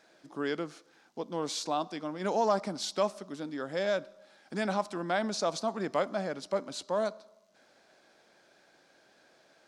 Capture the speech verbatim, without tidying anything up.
creative? What North slant are you going to be? You know, all that kind of stuff that goes into your head. And then I have to remind myself, it's not really about my head, it's about my spirit.